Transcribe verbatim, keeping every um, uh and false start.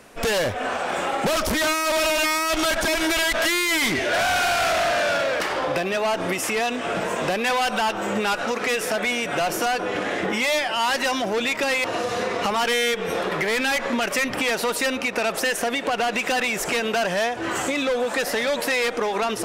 रामचंद्र की धन्यवाद विसियन, धन्यवाद नागपुर के सभी दर्शक। ये आज हम होली का हमारे ग्रेनाइट मर्चेंट की एसोसिएशन की तरफ से सभी पदाधिकारी इसके अंदर है, इन लोगों के सहयोग से ये प्रोग्राम